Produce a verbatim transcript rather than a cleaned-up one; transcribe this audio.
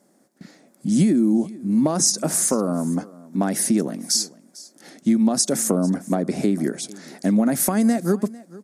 You must affirm my feelings. You must affirm my behaviors. And when I find that group of